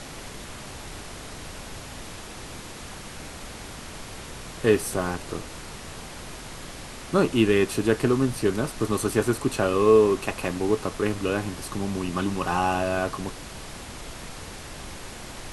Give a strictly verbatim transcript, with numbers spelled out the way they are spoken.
Exacto. No, y de hecho, ya que lo mencionas, pues no sé si has escuchado que acá en Bogotá, por ejemplo, la gente es como muy malhumorada, como